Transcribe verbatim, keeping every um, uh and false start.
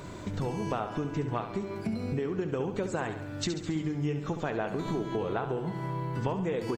Thố và Phương Thiên Hỏa Kích. Nếu đơn đấu kéo dài, Trương Phi đương nhiên không phải là đối thủ của Lã Bố. Võ nghệ của